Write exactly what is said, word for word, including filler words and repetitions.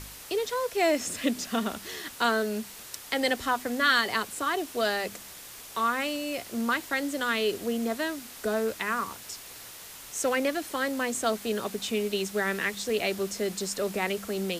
in a childcare centre. Um, and then apart from that, outside of work, I, my friends and I, we never go out. So I never find myself in opportunities where I'm actually able to just organically meet